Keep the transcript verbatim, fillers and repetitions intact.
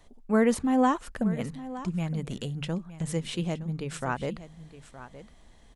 Where does my laugh come in? Demanded the angel, as if she had been defrauded.